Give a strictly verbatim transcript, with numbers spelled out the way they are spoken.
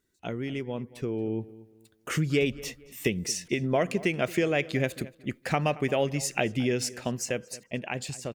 I really want to create things. In marketing, I feel like you have to, you come up with all these ideas, concepts, and I just thought,